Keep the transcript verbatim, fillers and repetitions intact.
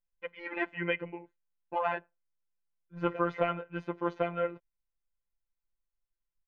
Even if you make a move, but this is the first time that this is the first time that